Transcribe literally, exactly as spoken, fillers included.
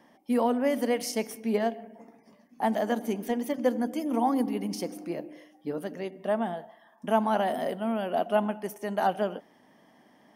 He always read Shakespeare and other things. And he said there's nothing wrong in reading Shakespeare. He was a great drama, drama, you know, a dramatist and author.